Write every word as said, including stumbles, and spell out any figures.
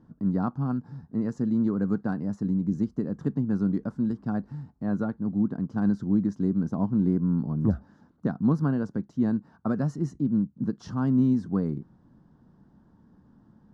in Japan in erster Linie oder wird da in erster Linie gesichtet. Er tritt nicht mehr so in die Öffentlichkeit. Er sagt nur gut, ein kleines, ruhiges Leben ist auch ein Leben und ja, ja muss man respektieren. Aber das ist eben the Chinese way.